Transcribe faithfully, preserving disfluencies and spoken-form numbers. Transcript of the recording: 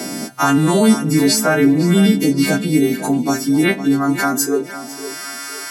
A noi di restare umili e di capire e compatire le mancanze del